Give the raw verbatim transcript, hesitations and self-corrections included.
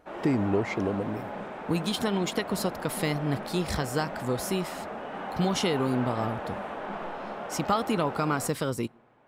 טעים לו שלא מלא. הוא הגיש לנו שתי כוסות קפה, נקי, חזק, והוסיף, כמו שאלוהים ברא אותו. סיפרתי לו כמה הספר הזה